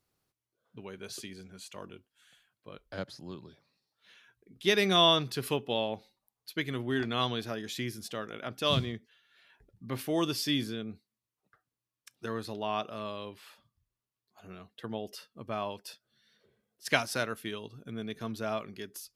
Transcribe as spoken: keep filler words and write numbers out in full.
the way this season has started. But absolutely. Getting on to football, speaking of weird anomalies, how your season started, I'm telling you, before the season, there was a lot of, I don't know, tumult about Scott Satterfield. And then he comes out and gets